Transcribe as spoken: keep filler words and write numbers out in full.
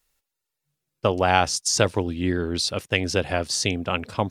the last several years of things that have seemed uncomfortable